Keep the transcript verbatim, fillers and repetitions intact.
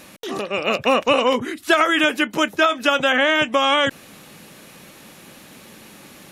Oh, sorry that you put thumbs on the handbar!